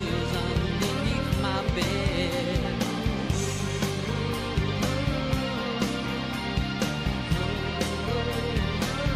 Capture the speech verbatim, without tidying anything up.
underneath my bed.